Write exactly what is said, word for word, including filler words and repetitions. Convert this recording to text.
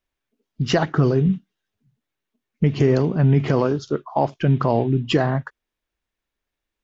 Jacqueline, Michael, and Nicholas were often called Jack.